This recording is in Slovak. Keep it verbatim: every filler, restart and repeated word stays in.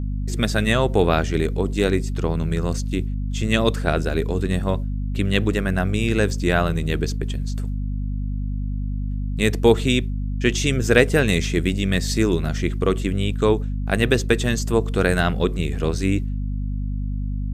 sme sa neopovážili oddialiť trónu milosti, či neodchádzali od neho, kým nebudeme na míle vzdialení nebezpečenstvu. Niet pochýb, že čím zreteľnejšie vidíme silu našich protivníkov a nebezpečenstvo, ktoré nám od nich hrozí,